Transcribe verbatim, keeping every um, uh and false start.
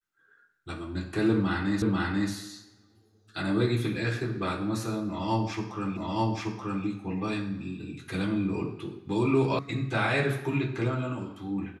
لمّا بنتكلم مع ناس مع ناس أنا باجي في الآخر بعد مثلًا آه وشكرًا آه وشكرًا ليك والله ال الكلام اللي قُلته، باقول له: "أ أنت عارف كل الكلام اللي أنا قُلته لك."